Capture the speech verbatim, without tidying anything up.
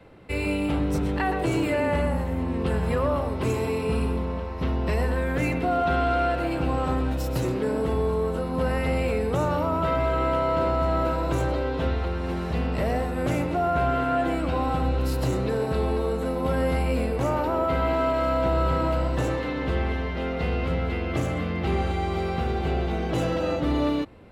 At the end of your game, everybody wants to know the way you are. Everybody wants to know the way you are.